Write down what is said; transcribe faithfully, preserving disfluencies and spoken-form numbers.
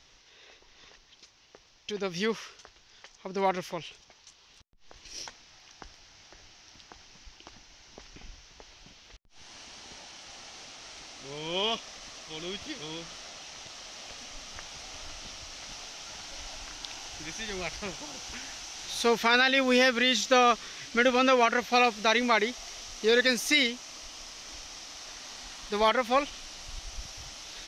to the view of the waterfall. Oh, lucu. This is a waterfall. So finally we have reached the Medubandha waterfall of Daringbadi. Here you can see the waterfall.